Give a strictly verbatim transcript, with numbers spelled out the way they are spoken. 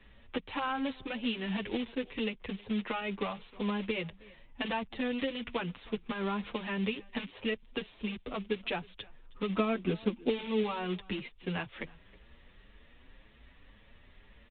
The tireless Mahina had also collected some dry grass for my bed, and I turned in at once with my rifle handy and slept the sleep of the just, regardless of all the wild beasts in Africa.